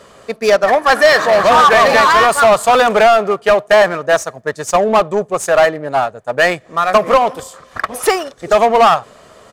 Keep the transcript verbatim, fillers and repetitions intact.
Olimpíada. Vamos fazer, gente? Vamos, gente, gente, olha só, só lembrando que ao término dessa competição, uma dupla será eliminada, tá bem? Maravilha. Estão prontos? Sim. Então vamos lá.